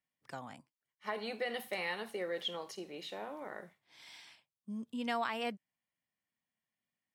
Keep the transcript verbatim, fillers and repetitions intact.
going. Had you been a fan of the original T V show, or? You know, I had